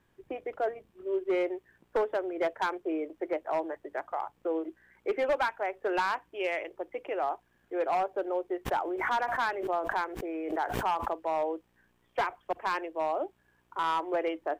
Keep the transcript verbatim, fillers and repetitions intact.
typically using social media campaigns to get our message across. So if you go back like to last year in particular, you would also notice that we had a carnival campaign that talked about straps for carnival, um, whether it's a